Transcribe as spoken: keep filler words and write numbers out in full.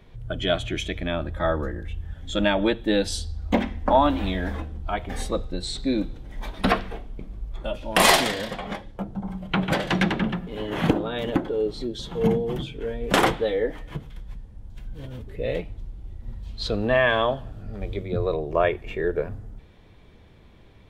adjuster sticking out of the carburetors. So now with this on here, I can slip this scoop up on here and line up those loose holes right there. Okay, so now I'm going to give you a little light here to